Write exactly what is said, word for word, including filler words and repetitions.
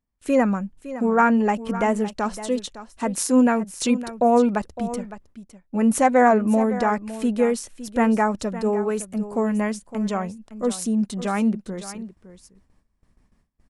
Philemon, who ran like a desert ostrich, had soon outstripped all but Peter. When several more dark figures sprang out of doorways and corners and joined, or seemed to join the pursuit.